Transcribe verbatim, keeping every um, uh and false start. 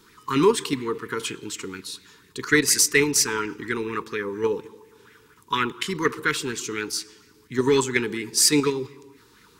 On most keyboard percussion instruments, to create a sustained sound, you're going to want to play a roll. On keyboard percussion instruments, your rolls are going to be single